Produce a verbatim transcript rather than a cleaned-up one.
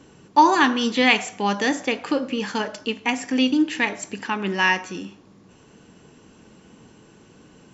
All are major exporters that could be hurt if escalating threats become reality.